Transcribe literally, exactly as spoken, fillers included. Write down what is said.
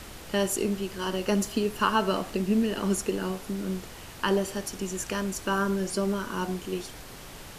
da ist irgendwie gerade ganz viel Farbe auf dem Himmel ausgelaufen und alles hatte dieses ganz warme Sommerabendlicht.